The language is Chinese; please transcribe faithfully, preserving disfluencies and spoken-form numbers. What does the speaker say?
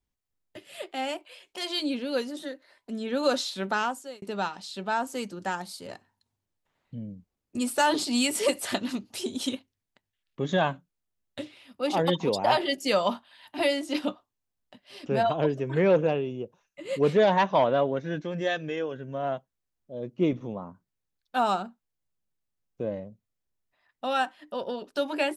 哎，但是你如果就是你如果十八岁，对吧？十八岁读大学，嗯，你三十一岁才能毕业，不是啊，为什二么不是二十九啊，十九？二十九没对，有，二十九没有三十一，我这还好的，我是中间没有什么呃 gap 嘛，嗯，对，我我我都不敢